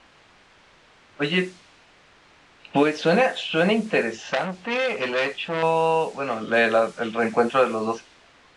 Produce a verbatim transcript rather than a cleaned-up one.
Oye, pues suena, suena interesante el hecho, bueno, la- la- el reencuentro de los dos